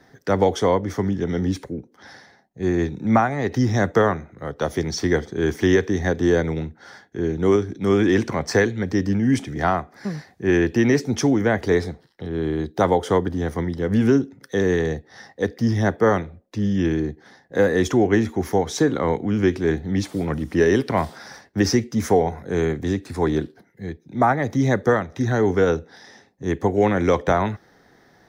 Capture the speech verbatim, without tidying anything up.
der vokser op i familier med misbrug. Øh, mange af de her børn, og der findes sikkert øh, flere, det her det er nogle, øh, noget, noget ældre tal, men det er de nyeste, vi har. Mm. Øh, det er næsten to i hver klasse, øh, der vokser op i de her familier. Vi ved, øh, at de her børn de, øh, er i stor risiko for selv at udvikle misbrug, når de bliver ældre, hvis ikke de får, øh, hvis ikke de får hjælp. Øh, mange af de her børn, de har jo været øh, på grund af lockdown,